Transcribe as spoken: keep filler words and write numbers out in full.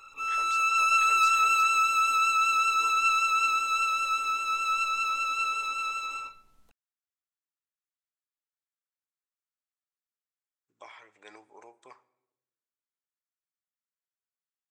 بحر في جنوب أوروبا.